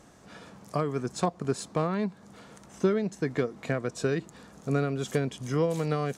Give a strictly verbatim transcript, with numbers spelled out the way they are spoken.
over the top of the spine, through into the gut cavity, and then I'm just going to draw my knife